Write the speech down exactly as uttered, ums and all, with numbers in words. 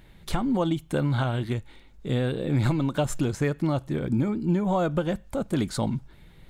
kan vara lite den här eh, ja, men rastlösheten att nu, nu har jag berättat det liksom.